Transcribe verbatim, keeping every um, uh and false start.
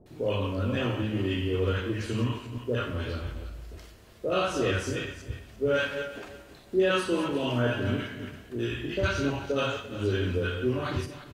Bu anlamda ne amfi bilgi olarak bir sunum yapmayacağım. Daha siyasi ve biraz sorgulamaya dönük birkaç nokta üzerinde durmak istiyorum.